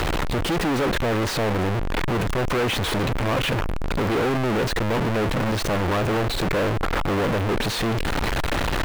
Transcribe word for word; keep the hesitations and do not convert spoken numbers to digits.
Nikita was occupied with Solomon with the preparations for the departure, but the old Nimitz could not be made to understand why they wanted to go or what they hoped to see.